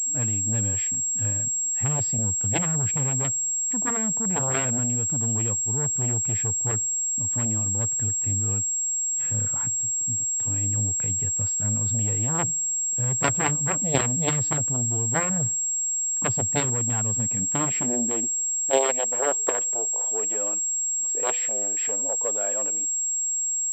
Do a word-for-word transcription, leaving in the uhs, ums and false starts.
elég neves helyszín ott a Világosnyeregben, és akkor olyankor jól elmenni, mert tudom, hogy akkor ott vagyok, és akkor a Fanyar vadkörtéből, hát tudom én, nyomok egyet, aztán az milyen jó. Tehát van, van ilyen, ilyen szempontból van, az, hogy tél vagy nyár, az nekem teljesen mindegy. Lényegében ott tartok, hogy az eső sem akadály, hanem itt